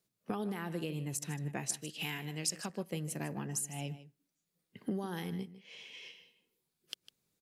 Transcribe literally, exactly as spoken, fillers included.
we're all navigating this time the best we can. And there's a couple things that I want to say. One,